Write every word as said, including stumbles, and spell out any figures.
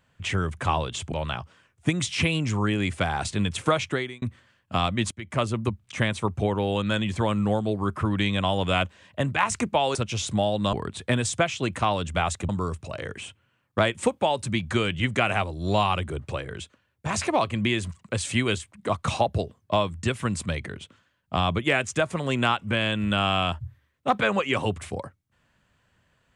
of college sport now. Things change really fast, and it's frustrating. Um, it's because of the transfer portal, and then you throw in normal recruiting and all of that. And basketball is such a small number, and especially college basketball, number of players, right? Football, to be good, you've got to have a lot of good players. Basketball can be as, as few as a couple of difference makers. Uh, but, yeah, it's definitely not been uh, not been what you hoped for.